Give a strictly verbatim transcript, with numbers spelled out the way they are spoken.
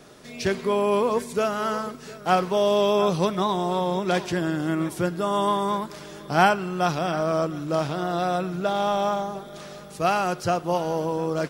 چه گفتم ارواحنا لک الفدا الله الله الله فتبارک